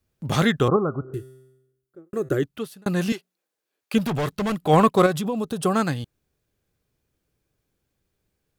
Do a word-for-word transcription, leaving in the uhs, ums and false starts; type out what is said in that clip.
ଭାରି ଡର ଲାଗୁଚି, କାରଣ ଦାୟିତ୍ୱ ସିନା ନେଲି, କିନ୍ତୁ ବର୍ତ୍ତମାନ କ'ଣ କରାଯିବ ମୋତେ ଜଣାନାହିଁ।